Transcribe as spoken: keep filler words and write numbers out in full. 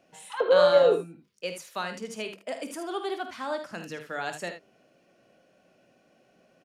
Um, it's fun to take. It's a little bit of a palate cleanser for us.